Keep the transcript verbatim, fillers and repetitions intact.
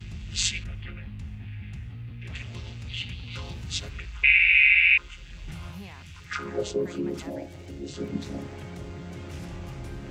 Sinadyme. If you will, send me. Yeah. Pretty much everything.